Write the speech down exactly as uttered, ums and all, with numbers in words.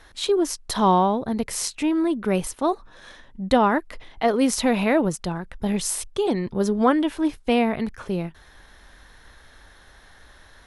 She was tall and extremely graceful, dark, at least her hair was dark, but her skin was wonderfully fair and clear.